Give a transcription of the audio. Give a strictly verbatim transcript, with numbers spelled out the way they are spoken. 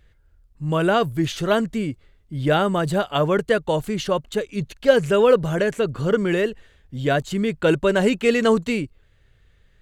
मला विश्रांती या माझ्या आवडत्या कॉफी शॉपच्या इतक्या जवळ भाड्याचं घर मिळेल याची मी कल्पनाही केली नव्हती!